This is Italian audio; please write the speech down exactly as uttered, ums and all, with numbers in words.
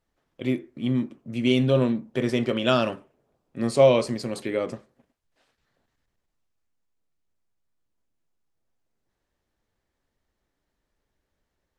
ri- in- vivendo non- per esempio a Milano. Non so se mi sono spiegato.